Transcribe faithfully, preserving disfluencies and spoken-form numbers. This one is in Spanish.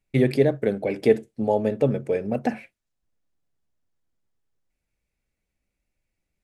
que yo quiera, pero en cualquier momento me pueden matar.